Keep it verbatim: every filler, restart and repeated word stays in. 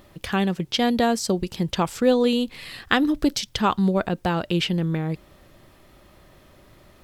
kind of agenda so we can talk freely. I'm hoping to talk more about Asian American